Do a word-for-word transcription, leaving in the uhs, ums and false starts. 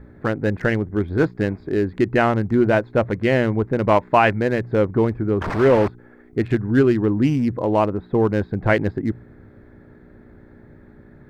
different than training with resistance is get down and do that stuff again within about five minutes of going through those drills. It should really relieve a lot of the soreness and tightness that you